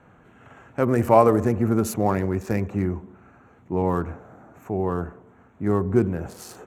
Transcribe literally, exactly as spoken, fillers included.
Heavenly Father, we thank you for this morning. We thank you, Lord, for your goodness.